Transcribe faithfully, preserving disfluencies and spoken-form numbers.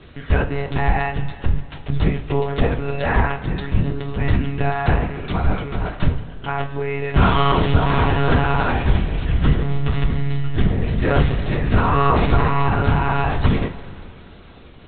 Ferdinand, before never after you and I, I've waited all my life, just all my life.